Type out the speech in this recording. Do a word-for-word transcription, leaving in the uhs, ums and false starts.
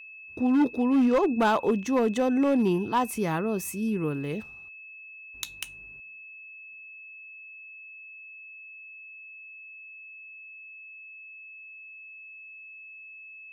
Kùrukùru yóò gba ojú ọjọ́ lónìí láti àárọ̀ sí ìrọ̀lẹ́.